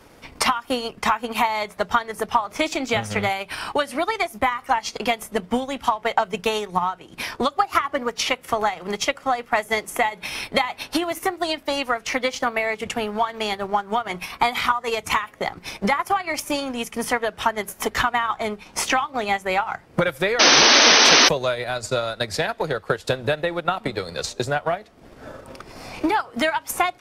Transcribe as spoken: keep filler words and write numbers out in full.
talking talking heads, the pundits, the politicians yesterday, mm-hmm. was really this backlash against the bully pulpit of the gay lobby. Look what happened with Chick-fil-A when the Chick-fil-A president said that he was simply in favor of traditional marriage between one man and one woman, and how they attack them. That's why you're seeing these conservative pundits to come out and strongly as they are. But if they are looking at Chick-fil-A as uh, an example here, Kristen, then they would not be doing this. Isn't that right? No, they're upset